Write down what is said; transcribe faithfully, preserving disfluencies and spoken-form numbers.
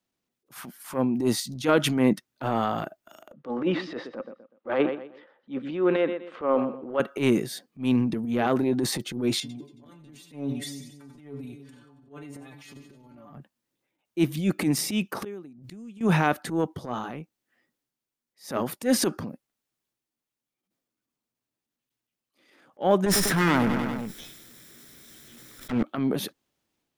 f from this judgment uh, belief system, right? You're viewing it from what is, meaning the reality of the situation. You understand, you see clearly what is actually going on. If you can see clearly, do you have to apply self-discipline? All this time, I'm, I'm